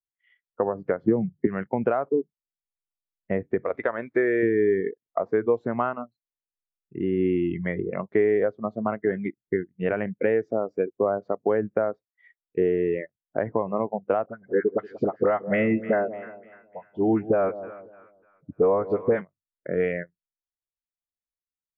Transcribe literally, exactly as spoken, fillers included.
capacitación. Firmé el contrato este, prácticamente hace dos semanas y me dijeron que hace una semana que, ven, que viniera a la empresa a hacer todas esas vueltas. Eh, ¿Sabes? Cuando uno lo contratan, hacer las pruebas médicas, consultas y todos esos temas. Eh,